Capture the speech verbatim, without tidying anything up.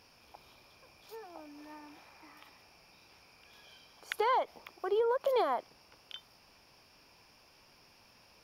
Stet, what are you looking at?